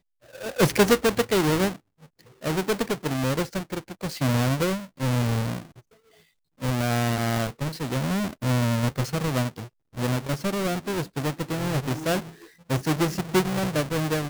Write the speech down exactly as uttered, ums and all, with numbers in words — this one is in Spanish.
Es que haz de cuenta que yo, haz de cuenta que primero están creo que cocinando en, en la, ¿cómo se llama? En la casa rodante. Y en la casa rodante, después de que tienen la cristal, este Jesse Pinkman va a vender